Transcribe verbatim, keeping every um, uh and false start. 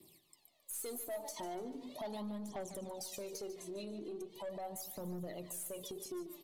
Since that time, Parliament has demonstrated real independence from the executive.